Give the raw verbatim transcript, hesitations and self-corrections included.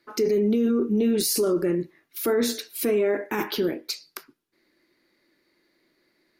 did a new news slogan, First, Fair, Accurate.